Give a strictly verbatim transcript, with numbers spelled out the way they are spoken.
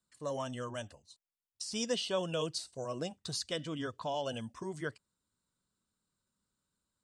flow on your rentals. See the show notes for a link to schedule your call and improve your